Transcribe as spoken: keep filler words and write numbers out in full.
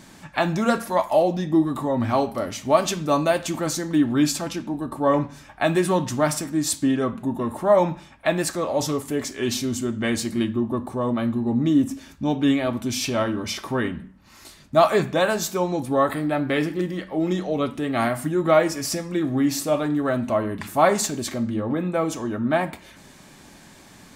And do that for all the Google Chrome helpers. Once you've done that, you can simply restart your Google Chrome, and this will drastically speed up Google Chrome, and this could also fix issues with basically Google Chrome and Google Meet not being able to share your screen. Now, if that is still not working, then basically the only other thing I have for you guys is simply restarting your entire device. So this can be your Windows or your Mac.